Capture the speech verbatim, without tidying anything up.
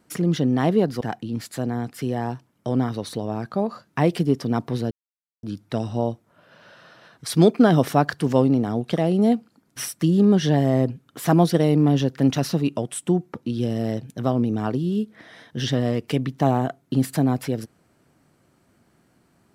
Myslím, že najviac tá inscenácia o nás, o Slovákoch, aj keď je to na pozadí toho smutného faktu vojny na Ukrajine, s tým, že samozrejme, že ten časový odstup je veľmi malý, že keby tá inscenácia